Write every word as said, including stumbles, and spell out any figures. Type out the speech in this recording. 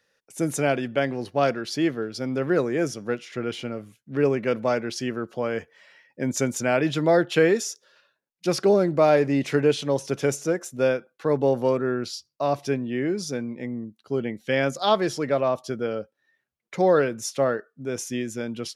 Cincinnati Bengals wide receivers. And there really is a rich tradition of really good wide receiver play in Cincinnati. Ja'Marr Chase, just going by the traditional statistics that Pro Bowl voters often use, and including fans, obviously got off to the torrid start this season, just